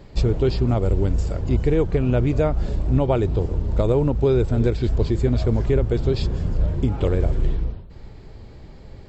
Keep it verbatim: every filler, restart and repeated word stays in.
Sobre todo es una vergüenza y creo que en la vida no vale todo. Cada uno puede defender sus posiciones como quiera, pero esto es intolerable.